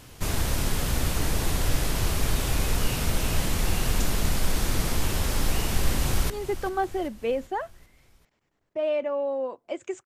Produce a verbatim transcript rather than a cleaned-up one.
¿Quién se toma cerveza? Pero es que es